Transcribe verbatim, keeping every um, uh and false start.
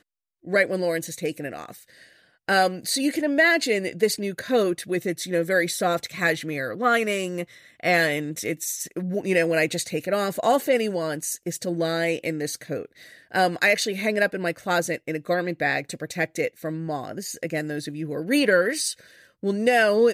right when Lawrence has taken it off. Um, so you can imagine this new coat with its, you know, very soft cashmere lining, and it's, you know, when I just take it off, all Fanny wants is to lie in this coat. Um, I actually hang it up in my closet in a garment bag to protect it from moths. Again, those of you who are readers will know